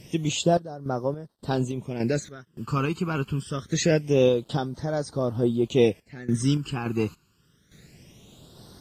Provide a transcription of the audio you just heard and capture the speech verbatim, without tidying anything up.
بیشتر در مقام تنظیم کننده است و کارهایی که براتون ساخته شاید کمتر از کارهاییه که تنظیم کرده.